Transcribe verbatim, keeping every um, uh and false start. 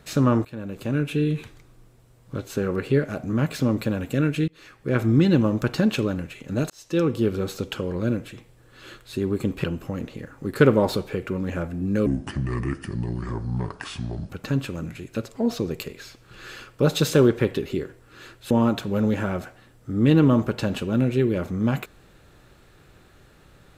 maximum kinetic energy, let's say over here at maximum kinetic energy, we have minimum potential energy, and that still gives us the total energy. See, we can pick a point here. We could have also picked when we have no kinetic and then we have maximum potential energy. That's also the case. But let's just say we picked it here. So we want when we have minimum potential energy, we have max